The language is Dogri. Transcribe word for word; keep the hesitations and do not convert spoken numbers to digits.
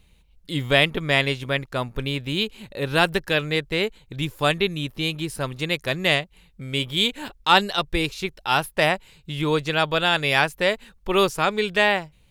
इवेंट मैनेजमैंट कंपनी दी रद्द करने ते रिफंड नीतियें गी समझने कन्नै मिगी अनअपेक्षत आस्तै योजना बनाने आस्तै भरोसा मिलदा ऐ।